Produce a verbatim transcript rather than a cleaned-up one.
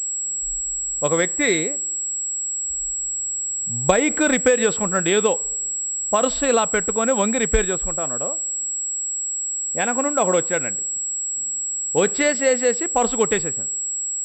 ఒక వ్యక్తి bike repair చేసుకుంటున్నాడు, ఏదో పర్సు ఇలా పెట్టుకొని వంగి రిపేర్ చేసుకుంటా ఉన్నాడు. వెనక నుండి ఒకడు వచ్చాడండి, వచ్చేసేసేసి పర్సు కొట్టేసేసాడు.